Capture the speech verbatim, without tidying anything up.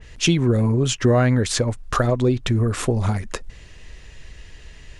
She rose, drawing herself proudly to her full height.